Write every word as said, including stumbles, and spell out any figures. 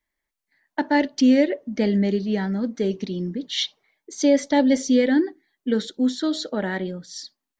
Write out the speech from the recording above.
A partir del meridiano de Greenwich se establecieron los usos horarios.